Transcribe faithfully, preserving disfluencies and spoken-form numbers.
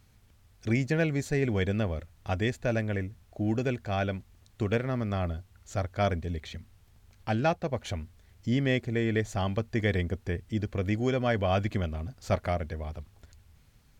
Regional വിസയിൽ വരുന്നവർ അതേ സ്ഥലങ്ങളിൽ കൂടുതൽ കാലം തുടരണമെന്നാണ് സർക്കാരിൻ്റെ ലക്ഷ്യം. അല്ലാത്ത പക്ഷം ഈ മേഖലയിലെ സാമ്പത്തിക രംഗത്തെ ഇത് പ്രതികൂലമായി ബാധിക്കുമെന്നാണ് സർക്കാരിൻ്റെ വാദം.